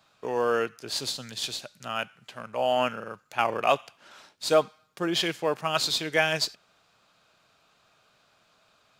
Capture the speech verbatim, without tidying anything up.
or the system is just not turned on or powered up. So pretty straightforward process here, guys.